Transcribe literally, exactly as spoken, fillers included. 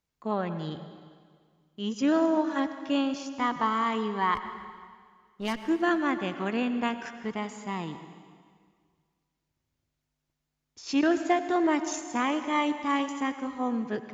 項に異常を発見した場合は、役場までご連絡ください。城里町災害対策本部